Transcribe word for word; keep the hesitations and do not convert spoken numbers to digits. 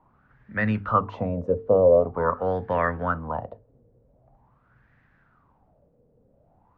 Many pub chains have followed where Old Bar One led.